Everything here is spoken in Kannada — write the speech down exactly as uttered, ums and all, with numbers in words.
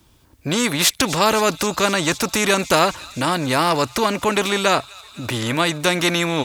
ನೀವಿಷ್ಟು ಭಾರವಾದ ತೂಕನ ಎತ್ತುತ್ತೀರಿ ಅಂತ ನಾನ್ ಯಾವತ್ತೂ ಅನ್ಕೊಂಡಿರ್ಲಿಲ್ಲ. ಭೀಮ ಇದ್ದಂಗೆ ನೀವು.